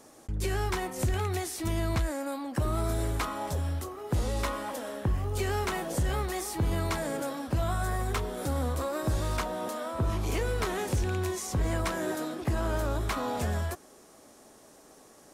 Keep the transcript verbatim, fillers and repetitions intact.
You're meant to miss me when I'm gone. You're meant to miss me when I'm gone. You're meant to miss me when I'm gone.